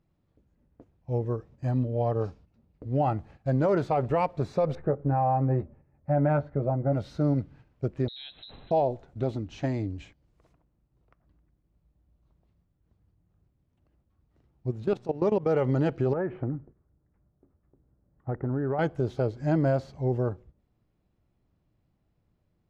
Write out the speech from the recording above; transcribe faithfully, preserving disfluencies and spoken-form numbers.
over M water one. And notice I've dropped the subscript now on the M S because I'm going to assume that the salt doesn't change. With just a little bit of manipulation, I can rewrite this as M S over